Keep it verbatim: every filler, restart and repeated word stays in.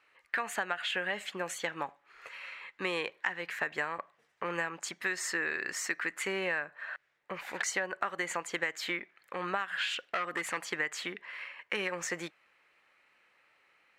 quand ça marcherait financièrement. Mais avec Fabien, on a un petit peu ce, ce côté, euh, on fonctionne hors des sentiers battus, on marche hors des sentiers battus, et on se dit